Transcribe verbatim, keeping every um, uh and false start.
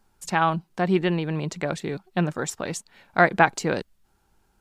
town that he didn't even mean to go to in the first place. All right, back to it.